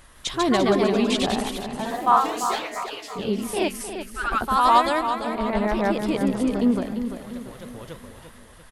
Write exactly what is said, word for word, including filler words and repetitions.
China when they reached us. In eighty-six, a father and a kitten in England.